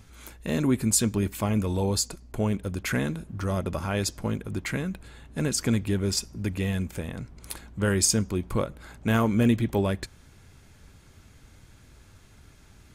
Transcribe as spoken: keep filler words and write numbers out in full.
And we can simply find the lowest point of the trend, draw to the highest point of the trend, and it's going to give us the Gann fan. Very simply put. Now, many people like to